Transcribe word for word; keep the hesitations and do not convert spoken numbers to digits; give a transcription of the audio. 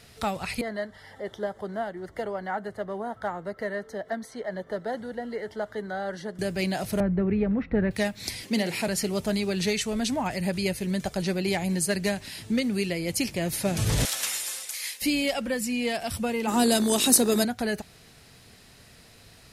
أحيانا إطلاق النار. يذكر أن عدة مواقع ذكرت أمس أن تبادلا لإطلاق النار جد بين أفراد دورية مشتركة من الحرس الوطني والجيش ومجموعة إرهابية في المنطقة الجبلية عين الزرقاء من ولاية الكاف. في أبرز أخبار العالم، وحسب ما نقلت